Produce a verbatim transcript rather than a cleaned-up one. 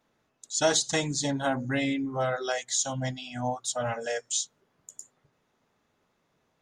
Such things in her brain were like so many oaths on her lips.